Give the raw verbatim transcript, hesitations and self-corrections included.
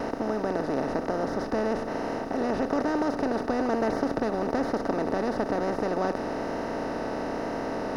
Muy buenos días a todos ustedes. Les recordamos que nos pueden mandar sus preguntas, sus comentarios a través del WhatsApp